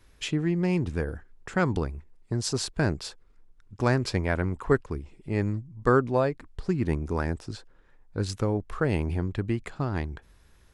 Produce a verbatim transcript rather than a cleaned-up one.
She remained there, trembling, in suspense, glancing at him quickly, in bird-like, pleading glances, as though praying him to be kind.